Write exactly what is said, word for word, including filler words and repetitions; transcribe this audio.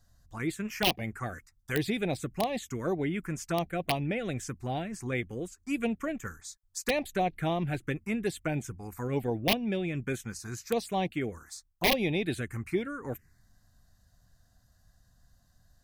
Place and shopping cart. There's even a supply store where you can stock up on mailing supplies, labels, even printers. Stamps dot com has been indispensable for over one million businesses just like yours. All you need is a computer or